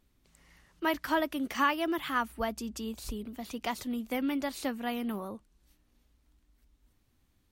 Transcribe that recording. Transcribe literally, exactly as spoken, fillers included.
Mae'r coleg yn cau am yr haf wedi dydd Llun, felly gallwn ni ddim mynd â'r llyfrau yn ôl.